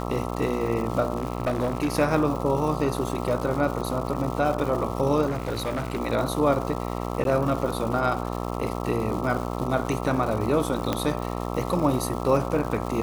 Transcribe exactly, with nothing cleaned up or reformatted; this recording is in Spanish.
Este, Van, Van Gogh quizás a los ojos de su psiquiatra era una persona atormentada, pero a los ojos de las personas que miraban su arte era una persona, este, un, art, un artista maravilloso. Entonces es como dice, todo es perspectiva.